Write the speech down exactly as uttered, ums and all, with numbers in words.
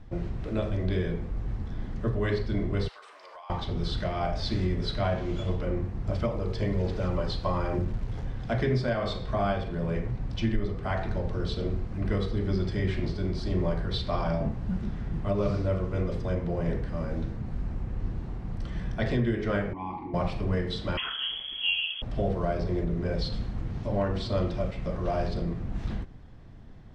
but nothing did. Her voice didn't whisper from the rocks or the sky, sea, the sky didn't open. I felt no tingles down my spine. I couldn't say I was surprised, really. Judy was a practical person, and ghostly visitations didn't seem like her style. Our love had never been the flamboyant kind. I came to a giant rock and watched the waves smash, pulverizing into mist. The orange sun touched the horizon.